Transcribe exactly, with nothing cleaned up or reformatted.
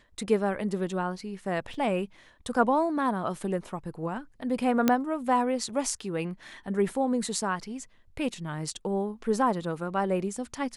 to give her individuality fair play, took up all manner of philanthropic work and became a member of various rescuing and reforming societies patronized or presided over by ladies of title.